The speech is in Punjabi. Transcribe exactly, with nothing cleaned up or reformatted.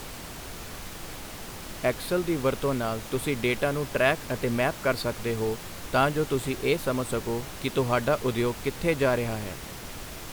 ਐਕਸਲ ਦੀ ਵਰਤੋਂ ਨਾਲ ਤੁਸੀਂ ਡੇਟਾ ਨੂੰ ਟਰੈਕ ਅਤੇ ਮੈਪ ਕਰ ਸਕਦੇ ਹੋ ਤਾਂ ਜੋ ਤੁਸੀਂ ਇਹ ਸਮਝ ਸਕੋ ਕਿ ਤੁਹਾਡਾ ਉਦਯੋਗ ਕਿੱਥੇ ਜਾ ਰਿਹਾ ਹੈ।